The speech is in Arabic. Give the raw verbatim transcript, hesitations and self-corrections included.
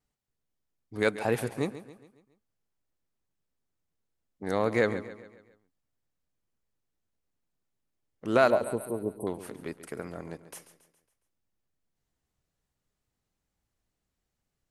بجد حريف اتنين. اه جامد. لا لا، شوف جبته في البيت كده من على النت.